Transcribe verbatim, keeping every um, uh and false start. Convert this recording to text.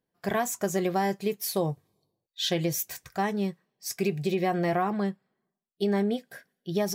Краска заливает лицо. Шелест ткани, скрип деревянной рамы. И на миг я